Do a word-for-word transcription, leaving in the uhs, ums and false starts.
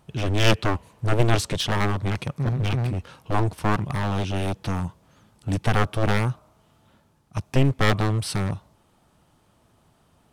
že nie je to novinársky článok, nejaký, mm-hmm. nejaký long form, ale že je to literatúra a tým pádom sa